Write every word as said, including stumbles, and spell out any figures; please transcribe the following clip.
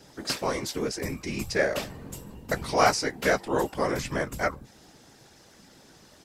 explains to us in detail a classic death row punishment at